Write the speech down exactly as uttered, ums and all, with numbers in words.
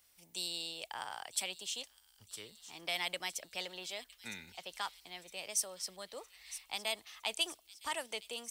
the uh, Charity Shield. Okay. And then ada macam Piala Malaysia, mm. F A Cup and everything like that. So semua tu. And then I think part of the things